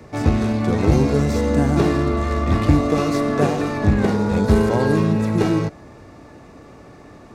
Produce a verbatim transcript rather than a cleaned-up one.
to hold us down and keep us back and falling through.